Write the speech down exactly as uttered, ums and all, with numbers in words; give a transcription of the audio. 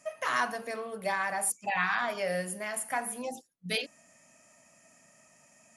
encantada pelo lugar, as praias, né, as casinhas bem